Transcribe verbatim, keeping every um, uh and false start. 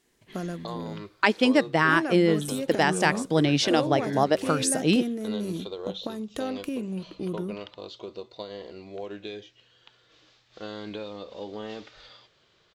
Um, I think that that is the best explanation of like love at first sight. And then for the rest of the thing, I put coconut husk with a plant and water dish and uh, a lamp.